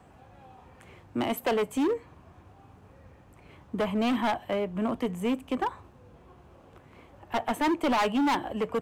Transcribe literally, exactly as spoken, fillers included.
مقاس تلاتين، دهناها بنقطة زيت كده. قسمت العجينة اللي كنت